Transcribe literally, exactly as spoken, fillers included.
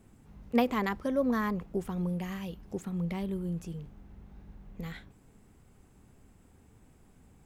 ในฐานะเพื่อนร่วมงานกูฟังมึงได้กูฟังมึงได้เลยจริงๆนะ